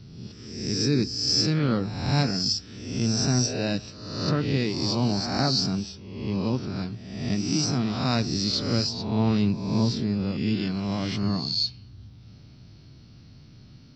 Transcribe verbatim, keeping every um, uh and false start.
exhibit similar patterns in the sense that R K is almost absent in both of them, and E seventy-five is expressed only mostly in the medium and large neurons.